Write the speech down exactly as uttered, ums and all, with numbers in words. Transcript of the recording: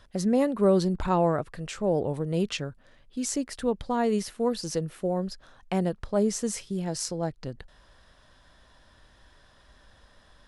As man grows in power of control over nature, he seeks to apply these forces in forms and at places he has selected.